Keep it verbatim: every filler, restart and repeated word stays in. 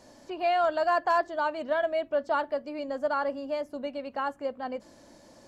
है और लगातार चुनावी रण में प्रचार करती हुई नजर आ रही है। सूबे के विकास के लिए अपना